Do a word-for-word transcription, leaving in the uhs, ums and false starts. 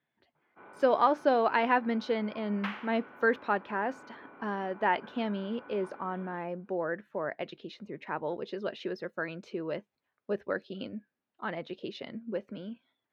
So also, I have mentioned in my first podcast uh, that Cami is on my board for Education Through Travel, which is what she was referring to with with working on education with me.